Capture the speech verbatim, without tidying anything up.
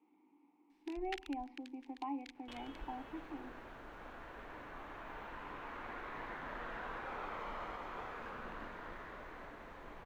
Mermaid tails will be provided for rent or purchase.